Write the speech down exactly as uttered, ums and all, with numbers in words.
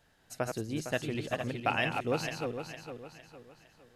was du siehst, natürlich auch mit beeinflusst.